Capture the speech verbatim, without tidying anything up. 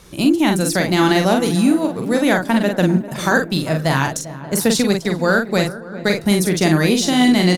in Kansas right now. And I love that you really are kind of at the heartbeat of that, especially with your work with Great Plains Regeneration. And